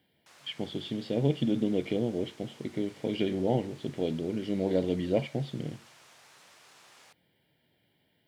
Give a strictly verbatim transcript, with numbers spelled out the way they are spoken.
Je pense aussi, mais c'est vrai qu'il doit être dans ma cave, en vrai, je pense. Faudrait que, faudrait que j'aille voir un jour, ça pourrait être drôle. Les gens me regarderaient bizarre, je pense, mais.